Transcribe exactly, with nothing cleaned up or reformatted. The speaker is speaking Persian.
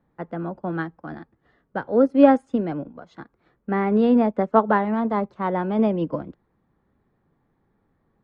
ما کمک کنن و عضوی از تیممون باشن. معنی این اتفاق برای من در کلمه نمی گنجه.